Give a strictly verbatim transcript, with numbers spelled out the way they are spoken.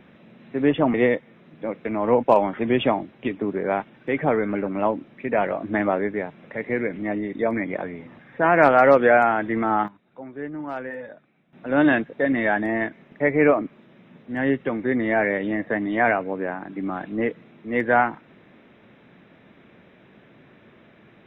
စစ်ဘေးရှောင်တဲ့ကျွန်တော်တို့အပေါင်းစစ်ဘေးရှောင်ပြည်သူတွေကဒိတ်ခါတွေမလုံလောက်ဖြစ်တာတော့အမှန်ပါပဲဗျာခက်ခဲတွေအများကြီးရောက်နေကြပြီစားတာကတော့ဗျာဒီမှာကုန်စည်နှုန်းကလည်းအလွန်လန်တက်နေတာနဲ့ခက်ခဲတော့အများကြီးကြုံတွေ့နေရတယ်ရင်ဆိုင်နေရတာပေါ့ဗျာဒီမှာနေနေသား